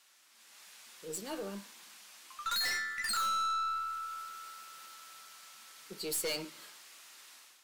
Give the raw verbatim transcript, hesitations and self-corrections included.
Here's another one. Would you sing